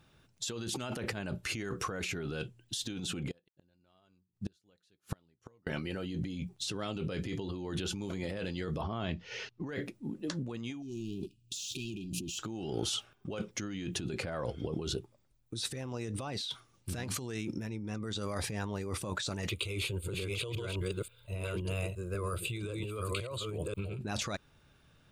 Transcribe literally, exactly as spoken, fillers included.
So there's not the kind of peer pressure that students would get in a non-dyslexic-friendly program. You know, you'd be surrounded by people who are just moving ahead and you're behind. Rick, when you were studying for schools, what drew you to the Carroll? What was it? It was family advice. Thankfully, many members of our family were focused on education for their children, and uh, there were a few that knew of the Carroll School. Mm-hmm. That's right.